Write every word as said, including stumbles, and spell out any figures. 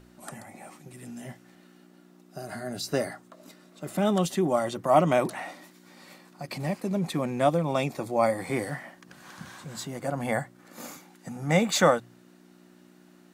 There we go, if we can get in there. That harness there. So I found those two wires, I brought them out. I connected them to another length of wire here. So you can see I got them here. And make sure